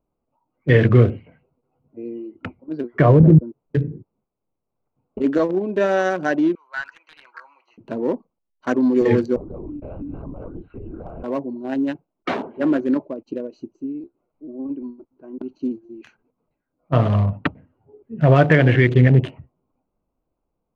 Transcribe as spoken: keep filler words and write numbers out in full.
Eh, good. Eh, mukomeze Gahunda gahunda hari rubanza indirimbo yo mu gitabo, hari umuyobozi wa gahunda namara gusenga abaha umwanya yamaze no kwakira abashyitsi ubundi mutangira ikigisho. Ah, abateganijwe kingana iki?